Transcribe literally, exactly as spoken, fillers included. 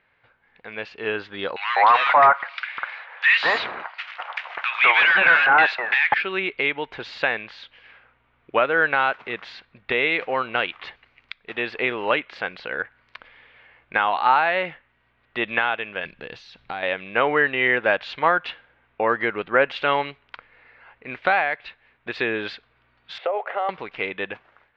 and this is the alarm clock. This, believe it or not, is actually able to sense whether or not it's day or night. It is a light sensor. Now, I did not invent this. I am nowhere near that smart or good with redstone. In fact, this is so complicated